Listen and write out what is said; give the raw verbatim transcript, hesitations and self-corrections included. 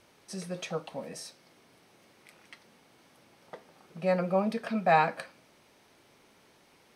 This is the turquoise. Again, I'm going to come back